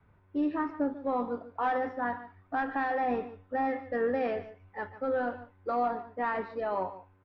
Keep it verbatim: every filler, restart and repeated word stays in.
He has performed with artists like Waka Lane, Glen Velez and Julio Lorenzio.